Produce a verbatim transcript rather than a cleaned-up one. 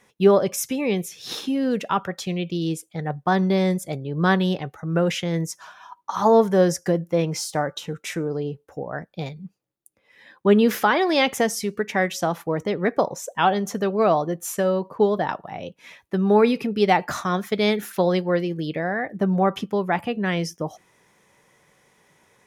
you'll experience huge opportunities and abundance and new money and promotions. All of those good things start to truly pour in. When you finally access supercharged self-worth, it ripples out into the world. It's so cool that way. The more you can be that confident, fully worthy leader, the more people recognize the